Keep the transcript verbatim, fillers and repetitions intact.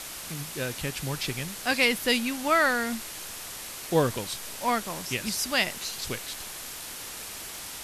and uh, catch more chicken. Okay, so you were... Oracles. Oracles. Yes. You switched. Switched.